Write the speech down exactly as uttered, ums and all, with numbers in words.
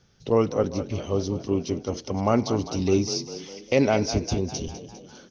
stalled R D P housing project after months of delays and uncertainty.